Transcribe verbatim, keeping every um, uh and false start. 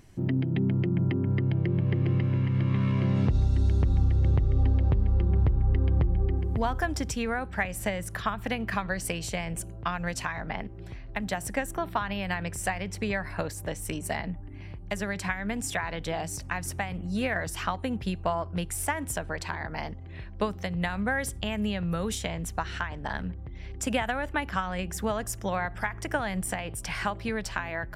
Welcome to T. Rowe Price's Confident Conversations on Retirement. I'm Jessica Sclafani, and I'm excited to be your host this season. As a retirement strategist, I've spent years helping people make sense of retirement, both the numbers and the emotions behind them. Together with my colleagues, we'll explore practical insights to help you retire